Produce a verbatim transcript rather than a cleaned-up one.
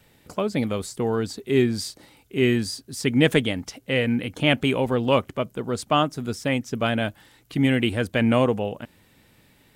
Closing of those stores is is significant, and it can't be overlooked, but the response of the Saint Sabina community has been notable.